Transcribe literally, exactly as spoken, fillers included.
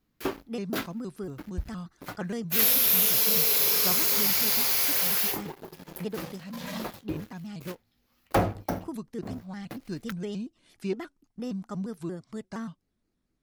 Đêm có mưa vừa, mưa to, có nơi mưa rất to và rông, gió bắc đến tây bắc cấp hai cấp ba, nhiệt độ từ hai mươi hai đến ba mươi hai độ. Khu vực từ Thanh Hóa đến Thừa Thiên Huế, phía Bắc đêm có mưa vừa, mưa to.